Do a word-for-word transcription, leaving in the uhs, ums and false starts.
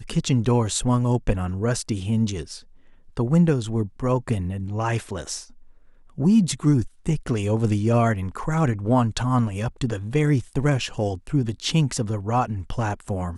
The kitchen door swung open on rusty hinges. The windows were broken and lifeless. Weeds grew thickly over the yard and crowded wantonly up to the very threshold through the chinks of the rotten platform.